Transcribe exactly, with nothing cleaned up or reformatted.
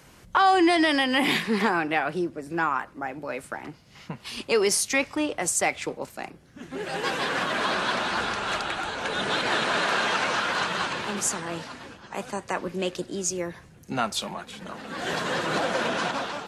Oh, no, no, no, no, no, no, he was not my boyfriend. It was strictly a sexual thing. I'm sorry. I thought that would make it easier. Not so much, no.